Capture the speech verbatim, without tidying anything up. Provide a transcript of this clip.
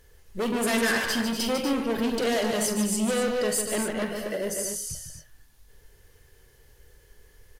Wegen seiner Aktivitäten geriet er in das Visier des M F S.